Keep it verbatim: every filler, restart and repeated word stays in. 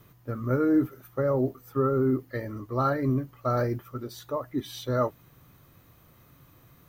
The move fell through and Blain played for the Scottish South.